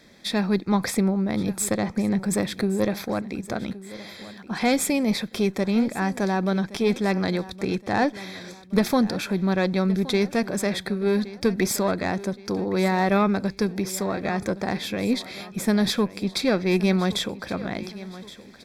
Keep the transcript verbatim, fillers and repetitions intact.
se, hogy maximum mennyit szeretnének az esküvőre fordítani. A helyszín és a catering általában a két legnagyobb tétel, de fontos, hogy maradjon büdzsétek az esküvő többi szolgáltatójára, meg a többi szolgáltatásra is, hiszen a sok kicsi a végén majd sokra megy.